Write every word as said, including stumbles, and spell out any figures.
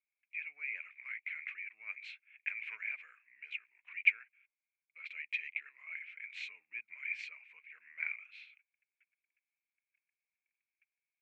Get away out of my country at once, and forever, miserable creature, lest I take your life and so rid myself of your malice.